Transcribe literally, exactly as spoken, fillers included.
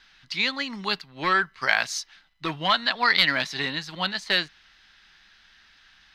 dealing with WordPress, the one that we're interested in is the one that says